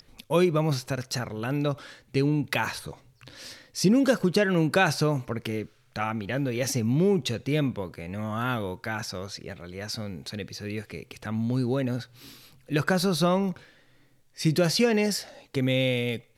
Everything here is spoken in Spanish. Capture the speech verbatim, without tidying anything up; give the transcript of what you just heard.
Hoy vamos a estar charlando de un caso. Si nunca escucharon un caso, porque estaba mirando y hace mucho tiempo que no hago casos y en realidad son, son episodios que, que están muy buenos. Los casos son situaciones que me